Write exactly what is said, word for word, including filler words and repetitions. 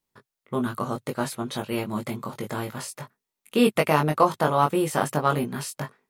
Luna kohotti kasvonsa riemuiten kohti taivasta. Kiittäkäämme kohtaloa viisaasta valinnasta.